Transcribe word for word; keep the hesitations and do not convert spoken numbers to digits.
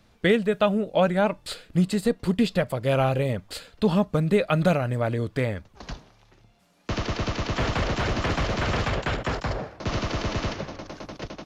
पेल देता हूँ और यार नीचे से फुटी स्टेप वगैरह आ रहे हैं, तो हाँ बंदे अंदर आने वाले होते हैं।